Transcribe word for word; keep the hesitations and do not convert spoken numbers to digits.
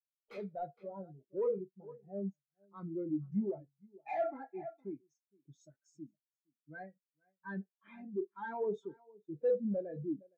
Take that triangle, hold it with my hands. I'm going to do whatever it takes to succeed, right? And I, I also, the third thing that I did,